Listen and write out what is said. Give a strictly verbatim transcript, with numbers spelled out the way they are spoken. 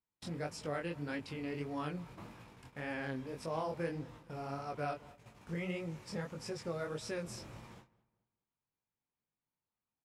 got started in nineteen eighty-one, and it's all been uh, about greening San Francisco ever since.